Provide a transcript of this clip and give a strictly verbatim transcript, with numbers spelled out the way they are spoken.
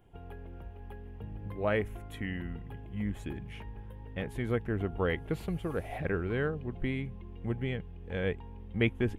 life to usage, and it seems like there's a break. Just some sort of header there would be would be uh, make this